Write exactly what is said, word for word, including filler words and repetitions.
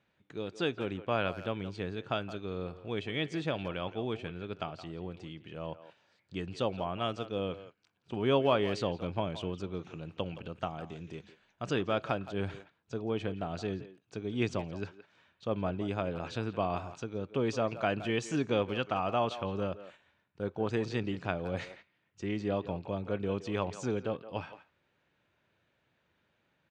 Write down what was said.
个这个礼拜啦，比较明显是看这个味全，因为之前我们聊过味全的这个打击的问题比较严重嘛，那这个左右外野手跟放也说这个可能洞比较大一点点。那这礼拜看就这个味全打线，这个叶总也是算蛮厉害的啦，就是把这个对上感觉四个比较打得到球的，对郭天信、李凯威、吉吉奥、巩冠跟刘基宏四个就哇。